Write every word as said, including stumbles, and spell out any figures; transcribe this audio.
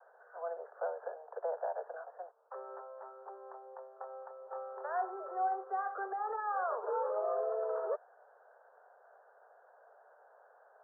I want to be frozen, so they have that as an option. How you doing, Sacramento?